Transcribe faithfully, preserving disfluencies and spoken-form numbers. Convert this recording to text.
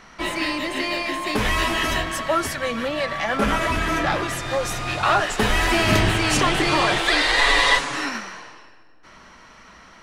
See, this is see. It's supposed to be me and Emma. That was supposed to be us. Start the car.